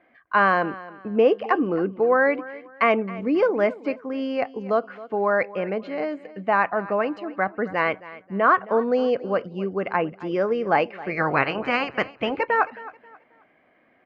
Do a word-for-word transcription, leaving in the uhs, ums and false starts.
Um, make a mood board and realistically look for images that are going to represent not only what you would ideally like for your wedding day, but think about